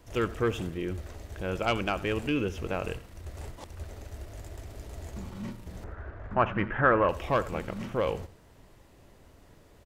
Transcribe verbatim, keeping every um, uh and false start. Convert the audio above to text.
third person view, because I would not be able to do this without it. Watch me parallel park like a pro.